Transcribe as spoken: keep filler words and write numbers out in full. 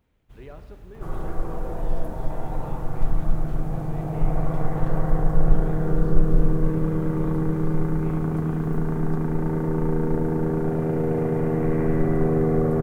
ریاست میں